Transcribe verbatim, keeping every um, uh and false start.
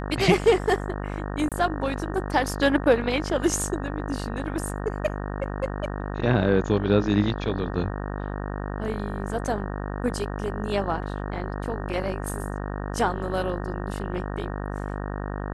Bir de insan boyutunda ters dönüp ölmeye çalıştığını bir düşünür müsün? Ya evet, o biraz ilginç olurdu. Ay zaten böcekler niye var? Yani çok gereksiz canlılar olduğunu düşünmekteyim.